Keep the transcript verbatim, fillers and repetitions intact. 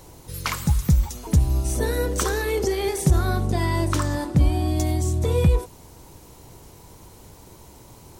Sometimes it's soft as a